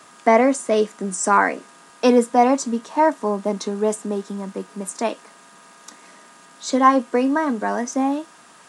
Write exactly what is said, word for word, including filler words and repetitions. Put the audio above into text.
Better safe than sorry. It is better to be careful than to risk making a big mistake. Should I bring my umbrella today?